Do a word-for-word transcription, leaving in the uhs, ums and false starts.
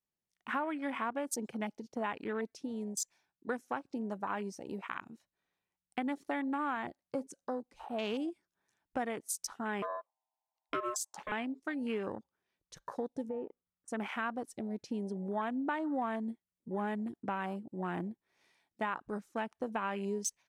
How are your habits and connected to that, your routines, reflecting the values that you have? And if they're not, it's okay, but it's time. It is time for you to cultivate some habits and routines one by one, one by one, that reflect the values